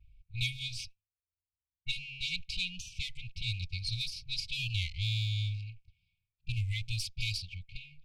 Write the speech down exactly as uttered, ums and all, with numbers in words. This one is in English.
And there was, in nineteen seventeen, I think, so let's, let's start here. Um, I'm going to read this passage, okay?